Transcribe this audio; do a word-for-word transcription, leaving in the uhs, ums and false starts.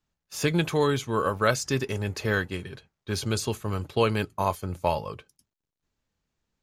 Signatories were arrested and interrogated; dismissal from employment often followed.